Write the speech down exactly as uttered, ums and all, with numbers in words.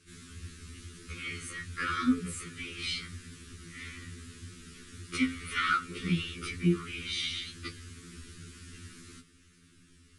is a consummation devoutly to be wished.